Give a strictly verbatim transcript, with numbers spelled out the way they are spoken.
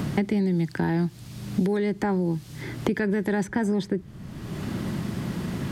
Это и намекаю. Более того, ты когда-то рассказывал, что